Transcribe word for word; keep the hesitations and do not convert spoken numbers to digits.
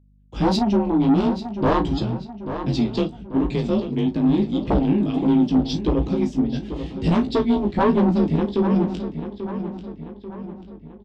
관심 종목에만 넣어두자. 아시겠죠? 이렇게 해서 우리 일단은 이 편을 마무리를 좀 짓도록 하겠습니다. 대략적인 교육 영상 대략적으로